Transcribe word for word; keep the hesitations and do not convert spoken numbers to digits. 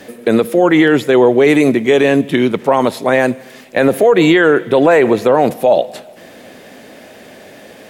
In the forty years they were waiting to get into the promised land, and the forty-year delay was their own fault.